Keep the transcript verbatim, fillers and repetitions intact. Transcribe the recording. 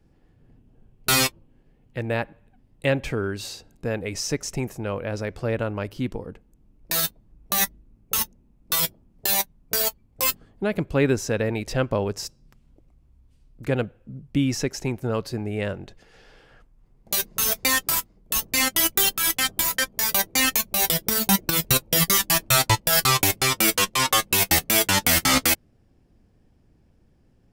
And that enters then a sixteenth note as I play it on my keyboard. And I can play this at any tempo. It's going to be sixteenth notes in the end.